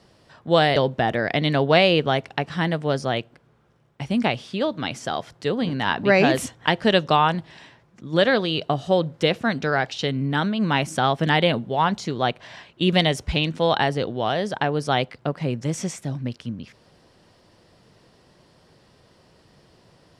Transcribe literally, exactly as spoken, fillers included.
was feel better. And in a way, like I kind of was like, I think I healed myself doing that because right. I could have gone literally a whole different direction, numbing myself. And I didn't want to, like, even as painful as it was, I was like, okay, this is still making me